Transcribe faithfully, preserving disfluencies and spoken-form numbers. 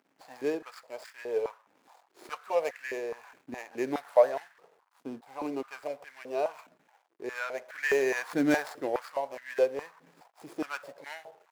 idée, parce que c'est, euh, surtout avec les, les, les non-croyants, c'est toujours une occasion de témoignage. Et avec tous les S M S qu'on reçoit en début d'année, systématiquement,